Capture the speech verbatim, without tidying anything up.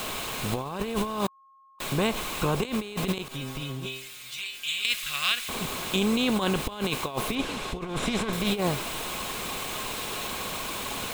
वाह रे वाह, मैं कदे मेद नहीं की जे ये थार इन्नी मनपा ने कॉफी परोसी सकती है।